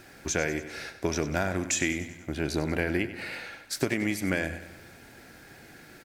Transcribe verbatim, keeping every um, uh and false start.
už aj v Božom náručí, že zomreli, s ktorými sme